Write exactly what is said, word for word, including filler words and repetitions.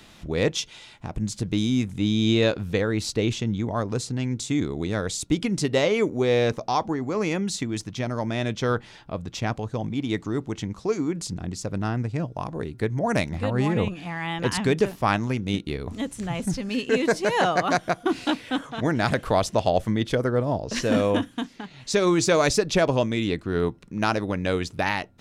which happens to be the very station you are listening to. We are speaking today with Aubrey Williams, who is the general manager of the Chapel Hill Media Group, which includes ninety-seven point nine The Hill. Aubrey, good morning. How are you? Good morning, Aaron. It's good to, to finally meet you. It's nice to meet you, too. We're not across the hall from each other at all. So, so, so I said Chapel Hill Media Group. Not everyone knows that